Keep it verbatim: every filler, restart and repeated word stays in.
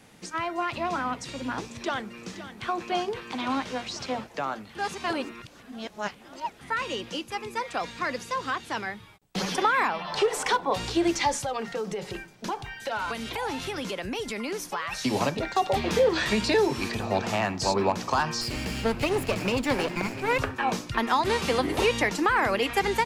I want your allowance for the month. Done. Done. Helping, and I want yours too. Done. Those if I win. Yeah, what? Friday at eight, seven Central, part of So Hot Summer. Tomorrow, cutest couple, Keely Teslow and Phil Diffie. What the? When Phil and Keely get a major news flash. You want to be a couple? I do. Me too. We could hold hands while we walk to class. But things get majorly... Oh. An all-new Phil of the Future tomorrow at eight, seven Central.